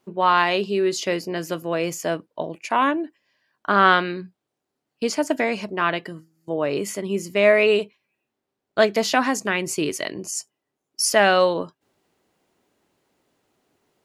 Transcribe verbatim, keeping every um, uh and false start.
why he was chosen as the voice of Ultron. Um, he just has a very hypnotic voice, and he's very, like, the show has nine seasons. So